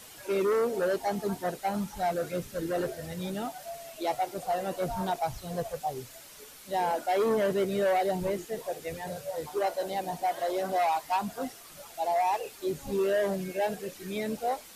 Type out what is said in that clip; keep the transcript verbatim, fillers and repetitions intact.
Perú le dé tanta importancia a lo que es el vóley femenino y aparte sabemos que es una pasión de este país. Mira, al país he venido varias veces porque me han, el Club Atenea me está trayendo a campus para dar y sí veo un gran crecimiento